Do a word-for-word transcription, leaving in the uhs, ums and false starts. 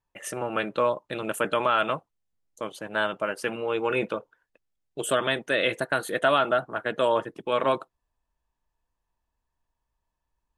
ese momento en donde fue tomada, ¿no? Entonces, nada, me parece muy bonito. Usualmente estas canciones, esta banda, más que todo este tipo de rock,